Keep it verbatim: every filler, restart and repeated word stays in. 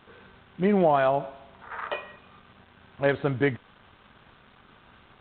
Meanwhile, I have some big